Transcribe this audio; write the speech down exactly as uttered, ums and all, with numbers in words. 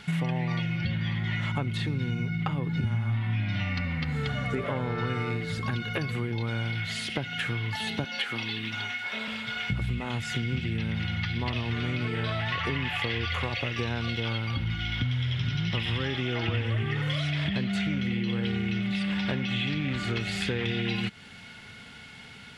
fall. I'm tuning out now. The always and everywhere spectral spectrum of mass media, monomania, info propaganda, of radio waves and T V waves and Jesus saves.